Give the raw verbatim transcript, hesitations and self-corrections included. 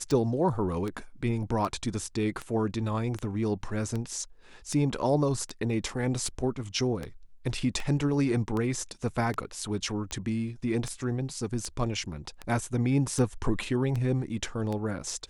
Still more heroic, being brought to the stake for denying the real presence, seemed almost in a transport of joy, and he tenderly embraced the faggots which were to be the instruments of his punishment, as the means of procuring him eternal rest.